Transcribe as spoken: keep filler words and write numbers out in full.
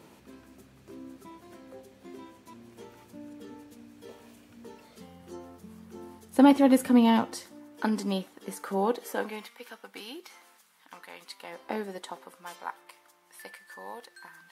So my thread is coming out underneath this cord, so I'm going to pick up a bead. I'm going to go over the top of my black thicker cord and